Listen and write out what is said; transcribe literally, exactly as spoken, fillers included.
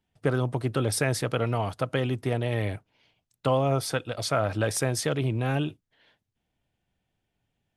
pierde un poquito la esencia, pero no, esta peli tiene todas, o sea, la esencia original